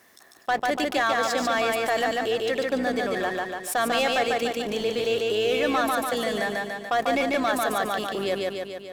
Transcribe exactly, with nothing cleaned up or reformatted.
പദ്ധതിക്ക് ആവശ്യമായ സ്ഥലം ഏറ്റെടുക്കുന്നതിനുള്ള സമയപരിധി നിലവിലെ ഏഴ് മാസത്തിൽ നിന്ന് പതിനെട്ട് മാസമാക്കി ഉയർത്തി.